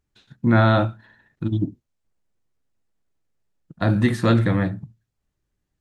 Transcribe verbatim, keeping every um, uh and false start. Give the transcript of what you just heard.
انا اديك سؤال كمان.